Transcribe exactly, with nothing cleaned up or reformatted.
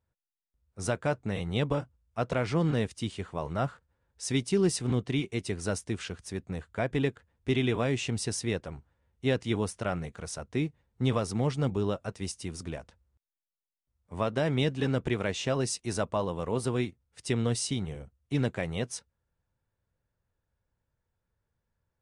Закатное небо, отраженное в тихих волнах, светилось внутри этих застывших цветных капелек переливающимся светом, и от его странной красоты невозможно было отвести взгляд. Вода медленно превращалась из опалово-розовой в темно-синюю, и, наконец,